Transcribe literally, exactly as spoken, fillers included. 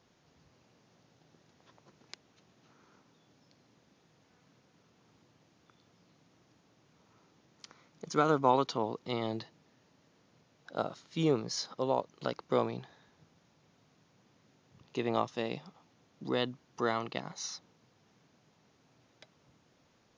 It's rather volatile and uh, fumes a lot like bromine, giving off a red-brown gas.